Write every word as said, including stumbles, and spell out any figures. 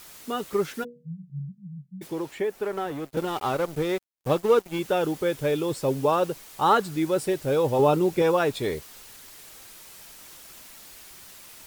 કૃષ્ણ કુરુક્ષેત્રના યુદ્ધના આરંભે ભગવદ્ ગીતા રૂપે થયેલો સંવાદ આ જ દિવસે થયો હોવાનું કહેવાય છે.